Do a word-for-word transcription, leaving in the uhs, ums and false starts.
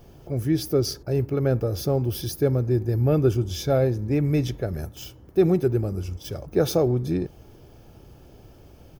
com vistas à implementação do sistema de demandas judiciais de medicamentos. Tem muita demanda judicial, que a saúde